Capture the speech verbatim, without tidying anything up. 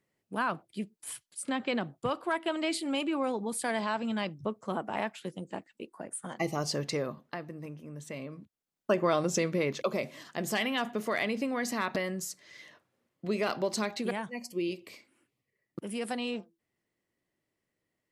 Wow, you snuck in a book recommendation. Maybe we'll we'll start a Having a Night book club. I actually think that could be quite fun. I thought so too. I've been thinking the same. Like we're on the same page. Okay, I'm signing off before anything worse happens. We got. We'll talk to you guys yeah. next week. If you have any